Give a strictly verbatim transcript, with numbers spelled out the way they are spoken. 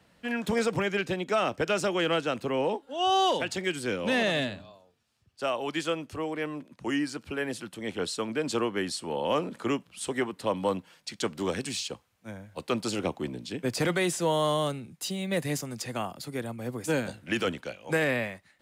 통해서 보내드릴 테니까 배달 사고가 일어나지 않도록 오! 잘 챙겨주세요. 네. 자, 오디션 프로그램 보이즈 플래닛을 통해 결성된 제로베이스원 그룹 소개부터 한번 직접 누가 해주시죠. 네. 어떤 뜻을 갖고 있는지. 네, 제로베이스원 팀에 대해서는 제가 소개를 한번 해보겠습니다. 네. 리더니까요. 네.